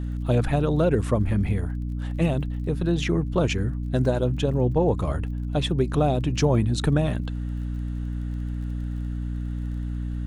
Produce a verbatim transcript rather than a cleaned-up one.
I have had a letter from him here, and if it is your pleasure and that of General Beauregard, I shall be glad to join his command."